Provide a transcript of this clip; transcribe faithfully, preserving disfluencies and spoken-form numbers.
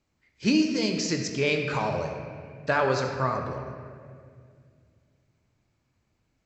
He thinks it's game calling. That was a problem.